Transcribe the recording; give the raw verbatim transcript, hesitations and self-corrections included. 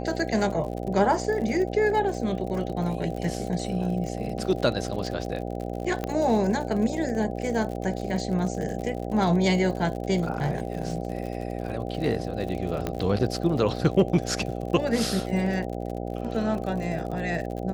た時はなんかガラス琉球ガラスのところとかなんか行った気がします。いいですね。作ったんですか、もしかして。いや、もうなんか見るだけだった気がします。で、まあお土産を買ってみたいな。いいですね。あれも綺麗ですよね、琉球ガラス。どうやって作るんだろうって思うんですけど。そうですね。あとなんかね、あれ